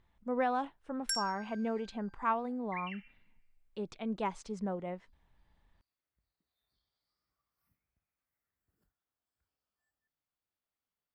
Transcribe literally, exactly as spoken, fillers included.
Marilla, from afar, had noted him prowling along it and guessed his motive.